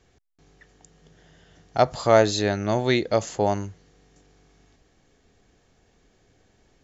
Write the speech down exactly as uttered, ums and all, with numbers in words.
абхазия новый афон